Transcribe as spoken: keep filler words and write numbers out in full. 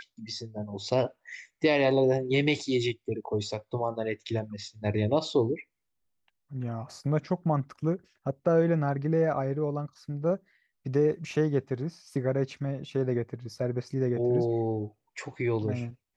gibisinden olsa. Diğer yerlerden yemek yiyecekleri koysak dumandan etkilenmesinler diye nasıl olur? Ya aslında çok mantıklı. Hatta öyle nargileye ayrı olan kısımda bir de bir şey getiririz. Sigara içme şeyi de getiririz. Serbestliği de getiririz. Oo, çok iyi olur. Aynen.